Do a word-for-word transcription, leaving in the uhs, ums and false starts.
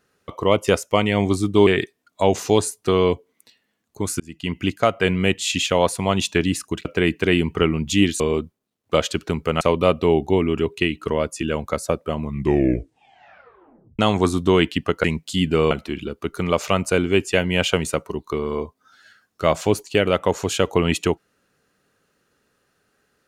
Croația-Spania am văzut două, au fost, cum să zic, implicate în meci și și-au asumat niște riscuri. trei trei în prelungiri, așteptând penal. S-au dat două goluri, ok, croații le-au încasat pe amândouă. N-am văzut două echipe care închidă alturile, pe când la Franța-Elveția mie așa mi s-a părut că, că a fost, chiar dacă au fost și acolo niște